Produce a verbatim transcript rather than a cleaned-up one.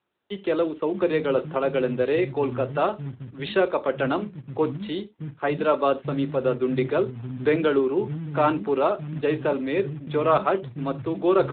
ಈ ಕೆಲವು ಸೌಕರ್ಯಗಳ ಸ್ಥಳಗಳೆಂದರೆ ಕೋಲ್ಕತ್ತಾ, ವಿಶಾಖಪಟ್ಟಣಂ, ಕೊಚ್ಚಿ, ಹೈದರಾಬಾದ್ ಸಮೀಪದ ದುಂಡಿಗಲ್, ಬೆಂಗಳೂರು, ಕಾನ್ಪುರ, ಜೈಸಲ್ಮೇರ್, ಜೊರಾಹಟ್ ಮತ್ತು ಗೋರಖ್